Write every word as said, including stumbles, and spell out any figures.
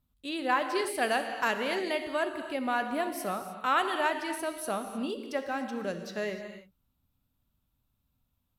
ई राज्य सड़क आ रेल नेटवर्क के माध्यमसँ आन राज्यसभसँ नीक जकाँ जुड़ल छै।